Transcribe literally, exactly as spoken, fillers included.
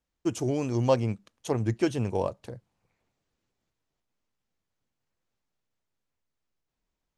좋은 음악인처럼 느껴지는 것 같아.